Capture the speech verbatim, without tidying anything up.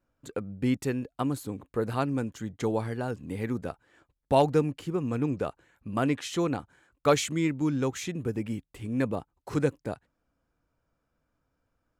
ꯕꯤꯇꯟ ꯑꯃꯁꯨꯡ ꯄ꯭ꯔꯙꯥꯟ ꯃꯟꯇ꯭ꯔꯤ ꯖꯋꯥꯍꯔꯂꯥꯜ ꯅꯦꯍꯔꯨꯗ ꯄꯥꯎꯗꯝꯈꯤꯕ ꯃꯅꯨꯡꯗ ꯃꯅꯦꯛꯁꯣꯅ ꯀꯁꯃꯤꯔꯕꯨ ꯂꯧꯁꯤꯟꯕꯗꯒꯤ ꯊꯤꯡꯅꯕ ꯈꯨꯗꯛꯇ